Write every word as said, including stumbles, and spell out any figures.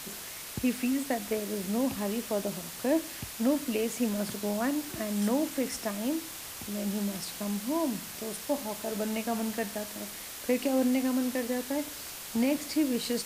He feels that there is no hurry for the hawker, no place he must go on and no fixed time when he must come home. तो उसको hawker बनने का मन कर जाता है. फिर क्या बनने का मन कर जाता है? Next he wishes